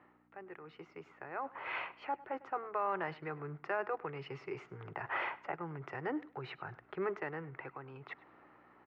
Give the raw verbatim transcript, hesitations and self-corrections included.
판으로 오실 수 있어요. 샷 팔천 번 하시면 문자도 보내실 수 있습니다. 짧은 문자는 오십 원, 긴 문자는 백 원이